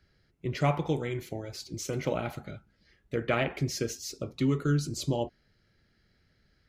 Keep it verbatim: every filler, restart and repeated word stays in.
In tropical rainforest in Central Africa, their diet consists of duikers and small